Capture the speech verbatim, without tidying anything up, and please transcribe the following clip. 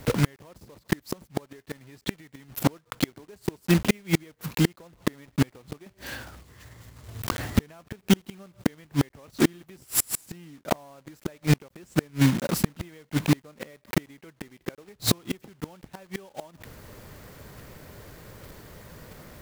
method subscriptions, budget and history, redeem code, gift. Okay, so simply we have to click on payment methods. Okay, then after clicking on payment methods, we will be see uh, this like interface. Then uh, simply we have to click on add credit or debit card. Okay, so if you don't have your own